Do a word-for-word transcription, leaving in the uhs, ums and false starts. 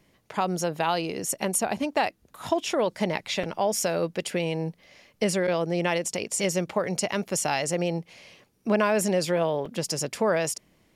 problems of values. And so I think that cultural connection also between Israel and the United States is important to emphasize. I mean, when I was in Israel just as a tourist,